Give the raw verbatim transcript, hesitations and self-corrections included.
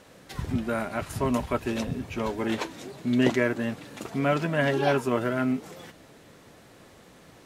در اقصا نقاط جاغوری میگردین. مردم هیلر ظاهرا